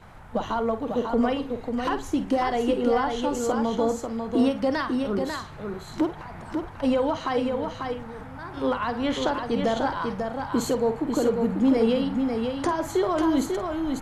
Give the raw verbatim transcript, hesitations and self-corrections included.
waxaa lagu xukumay xabsi gaaraya ilaa shan sanadood iyo ganaax culus iyo waxay waxay lacag sharci darro isagoo ku kala gudbinayay taasi oo